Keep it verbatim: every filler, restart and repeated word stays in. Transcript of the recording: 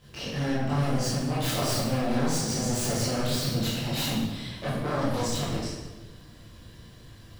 uh, by some much possible analysis as a sociologist of education of all of these topics.